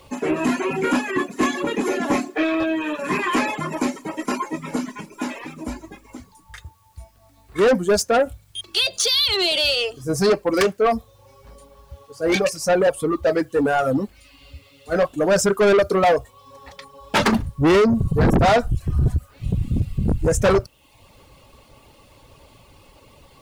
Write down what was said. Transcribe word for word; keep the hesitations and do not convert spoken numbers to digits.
Bien, pues ya está. ¡Qué chévere! Les enseño por dentro. Pues ahí no se sale absolutamente nada, ¿no? Bueno, lo voy a hacer con el otro lado. Bien, ya está. Ya está el otro.